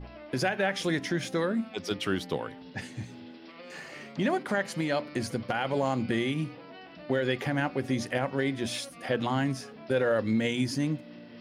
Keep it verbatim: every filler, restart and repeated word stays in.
Is that actually a true story? It's a true story. You know what cracks me up is the Babylon Bee, where they come out with these outrageous headlines that are amazing.